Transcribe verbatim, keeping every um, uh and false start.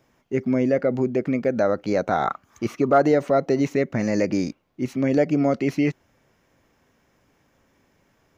एक महिला का भूत देखने का दावा किया था। इसके बाद यह अफवाह तेजी से फैलने लगी। इस महिला की मौत इसी